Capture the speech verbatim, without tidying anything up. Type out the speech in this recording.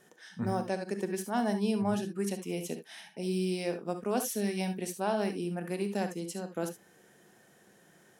Но mm-hmm. так как это Беслан, они, может быть, ответят. И вопросы я им прислала, и Маргарита ответила просто.